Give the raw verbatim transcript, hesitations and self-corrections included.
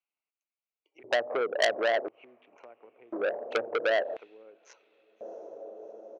If I could, I'd write a huge encyclopedia just about the words.